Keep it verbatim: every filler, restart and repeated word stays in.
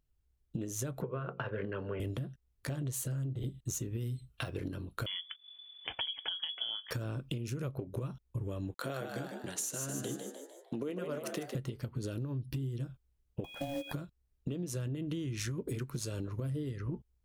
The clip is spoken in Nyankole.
niziza kuba abiri na mwenda kandi Sande zibe abiri na mukaaga. Ka enjura kugwa orwa mukaaga na Sande mbwene barikuteekateeka kuzaana omupiira okuka n'emizaano endiijo erikuzaanirwa heeru